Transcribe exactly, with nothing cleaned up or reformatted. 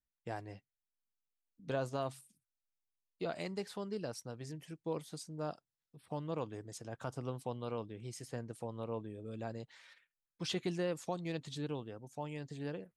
Yani biraz daha f- ya endeks fon değil aslında. Bizim Türk borsasında fonlar oluyor mesela, katılım fonları oluyor, hisse senedi fonları oluyor. Böyle hani bu şekilde fon yöneticileri oluyor. Bu fon yöneticileri